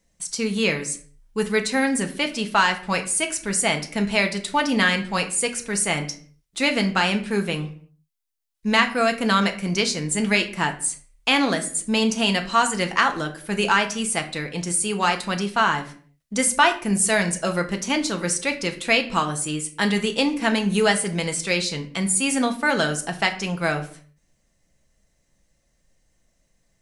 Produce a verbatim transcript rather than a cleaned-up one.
two years, with returns of fifty-five point six percent compared to twenty-nine point six percent, driven by improving macroeconomic conditions and rate cuts. Analysts maintain a positive outlook for the I T sector into C Y twenty-five, despite concerns over potential restrictive trade policies under the incoming U S administration and seasonal furloughs affecting growth.